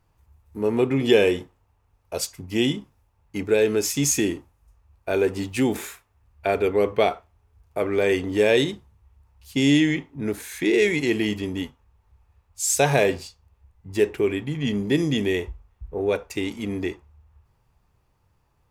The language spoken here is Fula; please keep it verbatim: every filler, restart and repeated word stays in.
Mamadou Ndiaye, Astou Gueye, Ibrahima Cissé, Alaji Diouf, Adama Ba, Ablaye Ndiaye kewi no fewi e leydi ndi. Sahaji jettore ɗiɗi ndendine watte inde.